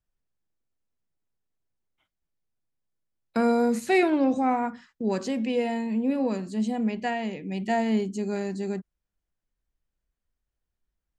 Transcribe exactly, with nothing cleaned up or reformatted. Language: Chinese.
呃，费用的话，我这边因为我这现在没带没带这个这个